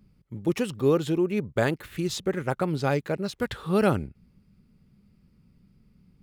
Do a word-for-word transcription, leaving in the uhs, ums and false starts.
بہٕ چھس غیر ضروری بینک فیسہٕ پیٹھ رقم ضایع کرنس پیٹھ حیران۔